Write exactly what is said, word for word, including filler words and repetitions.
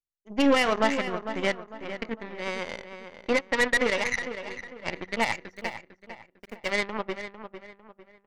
دي هواية والله حلوة بجد، فكرة إن في ناس كمان ده بيريحها، يعني بيديلها إحساس، فكرة كمان إن هما بي